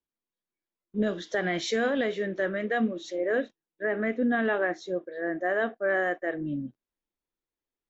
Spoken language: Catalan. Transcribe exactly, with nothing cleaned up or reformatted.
No obstant això, l'Ajuntament de Museros remet una al·legació presentada fora de termini.